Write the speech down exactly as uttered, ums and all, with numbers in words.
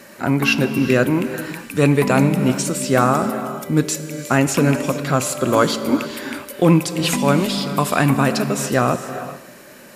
angeschnitten werden, werden wir dann nächstes Jahr mit einzelnen Podcasts beleuchten. Und ich freue mich auf ein weiteres Jahr